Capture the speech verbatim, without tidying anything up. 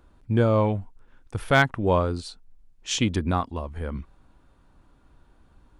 No, the fact was, she did not love him.